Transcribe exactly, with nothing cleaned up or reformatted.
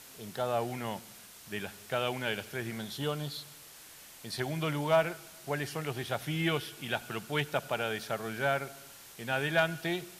en cada, uno de las, cada una de las tres dimensiones. En segundo lugar, cuáles son los desafíos y las propuestas para desarrollar en adelante.